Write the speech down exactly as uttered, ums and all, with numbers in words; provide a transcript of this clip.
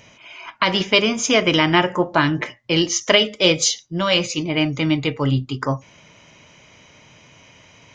A diferencia del anarcopunk, el straight edge no es inherentemente político.